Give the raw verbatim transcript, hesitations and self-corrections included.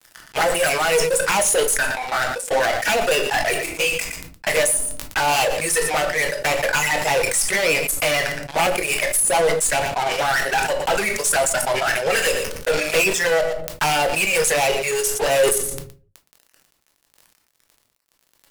might be online because I'll say stuff online before. I kind of a, a unique, I guess, uh, music marketing, the fact that I have had experience in marketing and selling stuff online, and I help other people sell stuff online. And one of the, the major uh, mediums that I used was